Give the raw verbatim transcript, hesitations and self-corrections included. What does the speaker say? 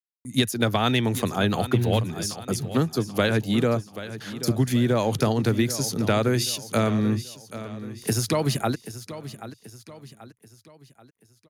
jetzt in der Wahrnehmung von allen auch geworden ist. Also, ne, so, weil halt jeder, so gut wie jeder auch da unterwegs ist und dadurch ähm, ist es, glaube ich, alle, ist es, glaube ich, alle, ist es, glaube ich, alle, ist es, glaube ich, alle, ist es, glaube ich,